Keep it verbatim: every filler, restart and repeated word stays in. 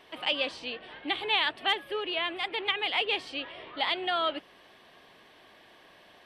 في اي شيء، نحن اطفال سوريا بنقدر نعمل اي شيء لانه